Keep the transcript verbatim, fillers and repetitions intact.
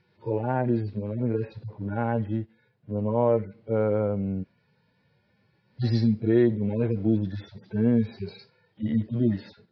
escolares, menor ingresso na faculdade, menor um, desemprego, mais abuso de substâncias e, e tudo isso.